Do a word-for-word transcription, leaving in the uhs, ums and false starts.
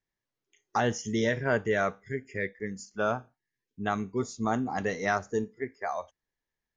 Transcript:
Als Lehrer der Brücke-Künstler nahm Gußmann an der ersten Brücke-Ausstellung teil.